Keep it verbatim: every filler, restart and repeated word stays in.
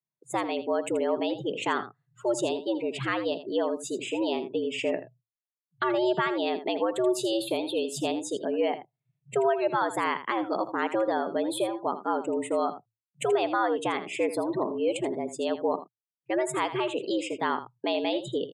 在美国主流媒体上，父前印制插页已有几十年历史。二零一八年美国中期选举前几个月，中国日报在爱荷华州的文宣广告中说，中美贸易战是总统愚蠢的结果，人们才开始意识到美媒体